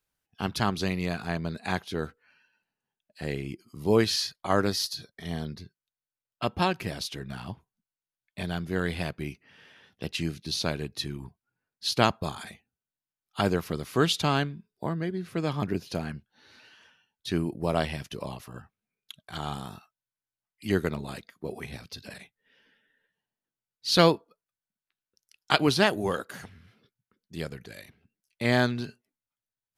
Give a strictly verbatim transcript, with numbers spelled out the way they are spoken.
I'm Tom Zania. I am an actor, a voice artist, and a podcaster now. And I'm very happy that you've decided to stop by, either for the first time or maybe for the hundredth time, to what I have to offer. Uh, you're going to like what we have today. So I was at work the other day, and